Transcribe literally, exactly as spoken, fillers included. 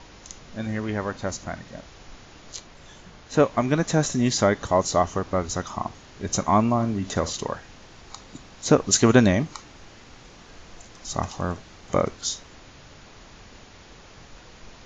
And here we have our test plan again. So I'm going to test a new site called software bugs dot com. It's an online retail store. So let's give it a name. Software Bugs.